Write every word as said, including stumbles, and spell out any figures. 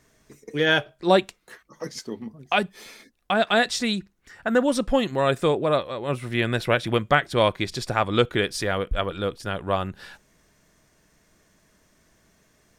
Yeah, like I, I, I actually, and there was a point where I thought, well, I, when I was reviewing this, where I actually went back to Arceus just to have a look at it, see how it how it looked and how it ran.